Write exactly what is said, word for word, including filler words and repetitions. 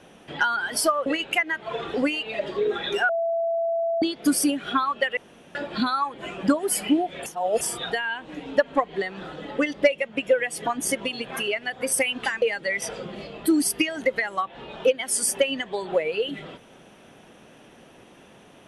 Uh, so we cannot, we uh, need to see how the how those who cause the the problem will take a bigger responsibility, and at the same time the others to still develop in a sustainable way.